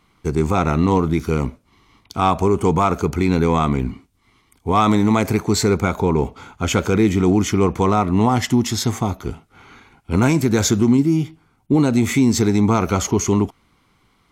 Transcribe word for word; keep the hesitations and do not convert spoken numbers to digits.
că de vara nordică a apărut o barcă plină de oameni. Oamenii nu mai trecuseră pe acolo, așa că regele urșilor polari nu a știut ce să facă. Înainte de a se dumiri, una din ființele din barcă a scos un lucru.